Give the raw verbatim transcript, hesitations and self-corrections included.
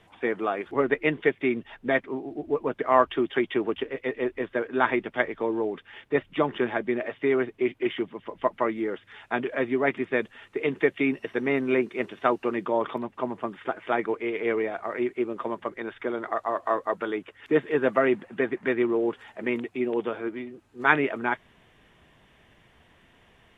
saved lives, where the N fifteen met with the R two thirty-two, which is the Lahey to Petticoat Road. This junction had been a serious issue for, for, for years. And as you rightly said, the N fifteen is the main link into South Donegal, coming, coming from the Sligo area, or even coming from Enniskillen or, or, or Balleek. This is a very busy, busy road. I mean, you know, there have been many, I mean,